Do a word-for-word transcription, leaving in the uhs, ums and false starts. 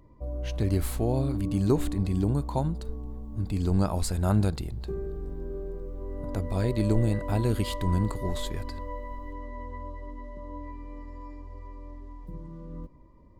Stell dir vor, wie die Luft in die Lunge kommt und die Lunge auseinanderdehnt und dabei die Lunge in alle Richtungen groß wird.